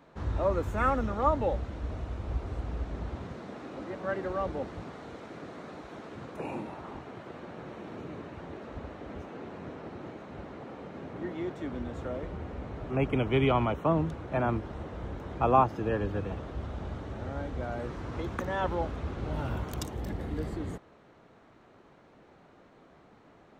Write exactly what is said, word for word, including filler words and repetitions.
Oh, the sound and the rumble. We're getting ready to rumble. Damn. You're YouTubing this, right? I'm making a video on my phone, and I'm, I lost it. There it is right there. All right, guys. Cape Canaveral. This is